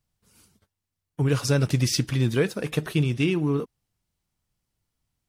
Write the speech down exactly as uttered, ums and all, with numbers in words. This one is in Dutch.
Hoe moet je dat zeggen dat die discipline eruit was? Ik heb geen idee hoe...